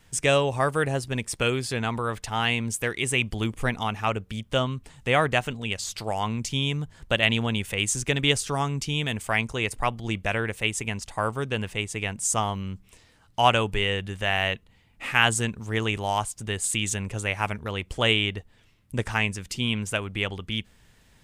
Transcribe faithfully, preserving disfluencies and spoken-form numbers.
Let's go. Harvard has been exposed a number of times. There is a blueprint on how to beat them. They are definitely a strong team, but anyone you face is going to be a strong team, and frankly, it's probably better to face against Harvard than to face against some auto bid that hasn't really lost this season because they haven't really played the kinds of teams that would be able to beat